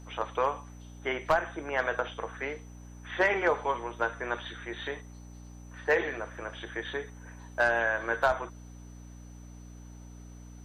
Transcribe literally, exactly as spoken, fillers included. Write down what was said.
προς αυτό και υπάρχει μια μεταστροφή. Θέλει ο κόσμος να έρθει να ψηφίσει, θέλει να έρθει να ψηφίσει ε, μετά από